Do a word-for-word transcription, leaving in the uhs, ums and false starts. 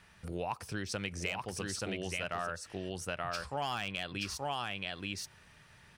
walk through some examples of schools that are schools that are trying at least trying at least